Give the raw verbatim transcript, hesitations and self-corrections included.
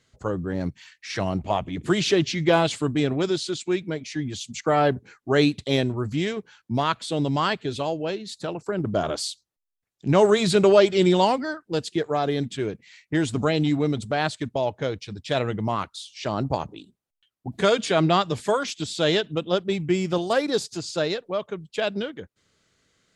program, Sean Poppy. Appreciate you guys for being with us this week. Make sure you subscribe, rate, and review. Mox on the mic, as always. Tell a friend about us. No reason to wait any longer. Let's get right into it. Here's the brand new women's basketball coach of the Chattanooga Mocs, Sean Poppy. Well, Coach, I'm not the first to say it, but let me be the latest to say it. Welcome to Chattanooga.